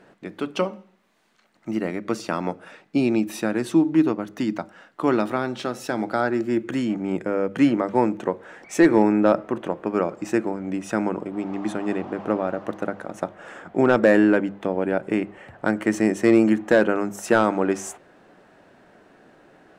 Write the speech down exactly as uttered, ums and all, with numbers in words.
Detto ciò, direi che possiamo iniziare subito. Partita con la Francia, siamo carichi, primi, eh, prima contro seconda, purtroppo però i secondi siamo noi, quindi bisognerebbe provare a portare a casa una bella vittoria. E anche se, se in Inghilterra non siamo le